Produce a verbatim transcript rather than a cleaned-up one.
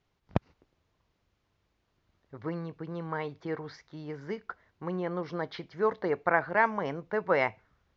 Вы не понимаете русский язык? Мне нужна четвертая программа эн тэ вэ.